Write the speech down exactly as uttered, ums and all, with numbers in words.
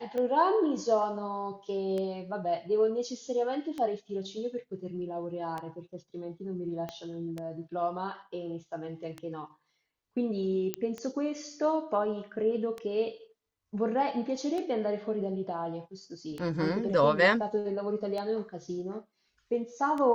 I programmi sono che, vabbè, devo necessariamente fare il tirocinio per potermi laureare, perché altrimenti non mi rilasciano il diploma e onestamente anche no. Quindi penso questo, poi credo che vorrei, mi piacerebbe andare fuori dall'Italia, questo sì, anche Mhm, perché il dove? mercato del lavoro italiano è un casino. Pensavo